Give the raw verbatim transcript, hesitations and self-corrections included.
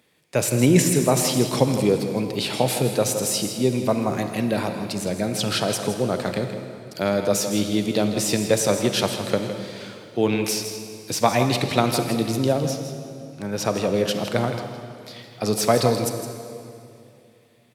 Das nächste, was hier kommen wird, und ich hoffe, dass das hier irgendwann mal ein Ende hat mit dieser ganzen scheiß Corona-Kacke, äh, dass wir hier wieder ein bisschen besser wirtschaften können. Und es war eigentlich geplant zum Ende dieses Jahres, das habe ich aber jetzt schon abgehakt. Also zweitausend